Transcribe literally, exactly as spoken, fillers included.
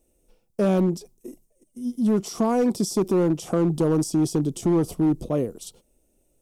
And you're trying to sit there and turn Dylan Cease into two or three players.